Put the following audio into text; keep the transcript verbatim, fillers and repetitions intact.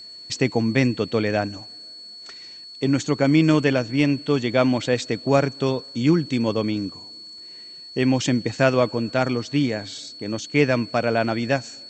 este convento toledano. En nuestro camino del Adviento llegamos a este cuarto y último domingo. Hemos empezado a contar los días que nos quedan para la Navidad